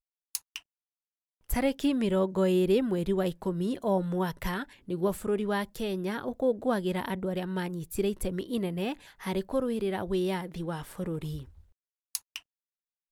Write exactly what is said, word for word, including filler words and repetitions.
Tarĩki mĩrongo ĩrĩ mweri wa ikũmi o mwaka nĩguo bũrũri wa Kenya ũkũngũagĩra andũ arĩa manyitire itemi inene harĩ kũrũĩrĩra wĩyathi wa bũrũri.